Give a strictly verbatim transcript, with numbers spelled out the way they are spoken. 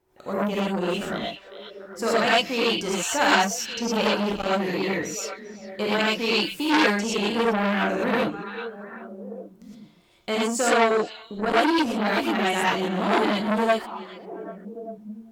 or get away from it. So it might create disgust to get you to plug your ears. It might create fear to get you to run out of the room. And so when you can recognize that in the moment, you're like,